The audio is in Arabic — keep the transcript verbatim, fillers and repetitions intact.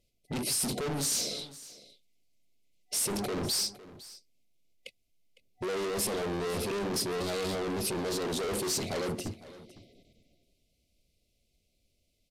في السيتكومز السيتكومز زي مثلا فريندز وهاي هاو ميت يور ماذر ذا اوفيس الحاجات دي